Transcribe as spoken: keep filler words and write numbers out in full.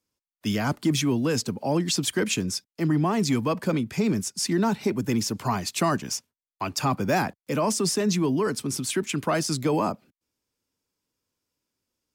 The app gives you a list of all your subscriptions and reminds you of upcoming payments so you're not hit with any surprise charges. On top of that, it also sends you alerts when subscription prices go up.